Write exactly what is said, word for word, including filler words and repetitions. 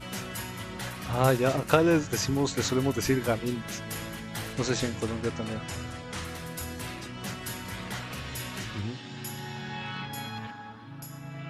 Ah, ya, acá les decimos, les solemos decir gamines. No sé si en Colombia también.